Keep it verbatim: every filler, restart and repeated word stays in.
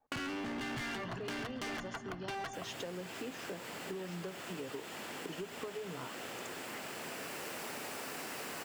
Гринея засміялася ще лихіше, ніж допіру, й відповіла: